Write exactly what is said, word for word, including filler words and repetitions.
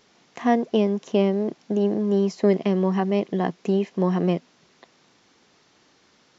Tan Ean Kiam Lim Nee Soon and Mohamed Latiff Mohamed